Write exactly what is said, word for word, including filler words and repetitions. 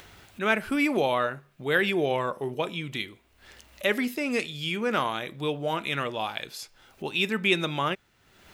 No matter who you are, where you are, or what you do, everything that you and I will want in our lives will either be in the mind